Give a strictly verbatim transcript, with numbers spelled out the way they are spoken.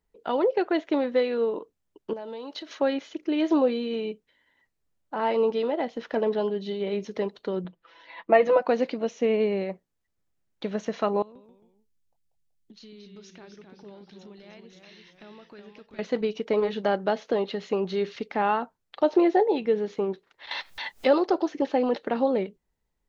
A única coisa que me veio na mente foi ciclismo e. Ai, ninguém merece ficar lembrando de ex o tempo todo. Mas uma coisa que você que você falou de buscar grupo com outras mulheres é uma coisa que eu percebi que tem me ajudado bastante, assim, de ficar com as minhas amigas, assim. Eu não tô conseguindo sair muito pra rolê,